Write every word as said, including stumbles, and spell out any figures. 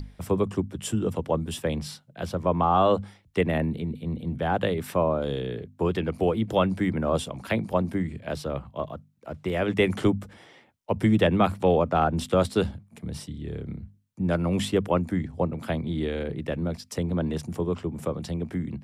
fodboldklub betyder for Brøndbys fans. Altså, hvor meget den er en, en, en hverdag for øh, både dem, der bor i Brøndby, men også omkring Brøndby. Altså, og, og, og det er vel den klub og by i Danmark, hvor der er den største, kan man sige... Øh, når nogen siger Brøndby rundt omkring i, øh, i Danmark, så tænker man næsten fodboldklubben, før man tænker byen.